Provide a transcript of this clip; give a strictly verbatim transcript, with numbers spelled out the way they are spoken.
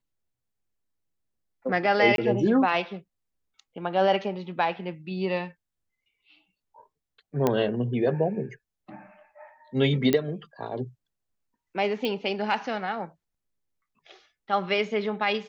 Uma galera que anda de bike. Tem uma galera que anda de bike na Ibira. Não, é, no Rio é bom mesmo. No Ibira é muito caro. Mas assim, sendo racional, talvez seja um país